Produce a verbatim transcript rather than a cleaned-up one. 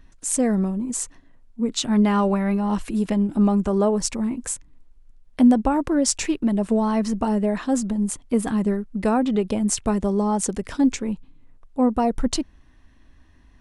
ceremonies, which are now wearing off even among the lowest ranks, and the barbarous treatment of wives by their husbands is either guarded against by the laws of the country or by particular